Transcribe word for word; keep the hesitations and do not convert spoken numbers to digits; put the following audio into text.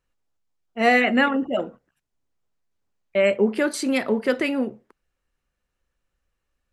É, não, então, é, o que eu tinha, o que eu tenho